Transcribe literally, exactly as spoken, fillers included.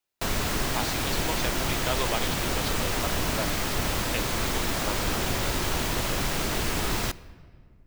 Asimismo, se han publicado varios libros sobre el particular. El